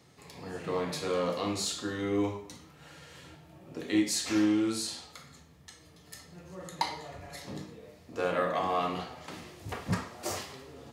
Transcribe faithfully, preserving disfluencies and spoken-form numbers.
We're going to unscrew the eight screws that are on